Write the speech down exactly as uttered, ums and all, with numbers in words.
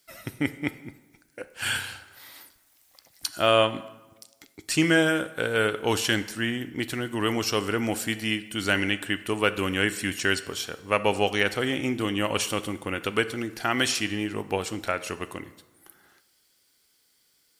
تیم اوشن تری میتونه گروه مشاوره مفیدی تو زمینه کریپتو و دنیای فیوچرز باشه و با واقعیت‌های این دنیا آشناتون کنه تا بتونید طعم شیرینی رو باهاشون تجربه کنید.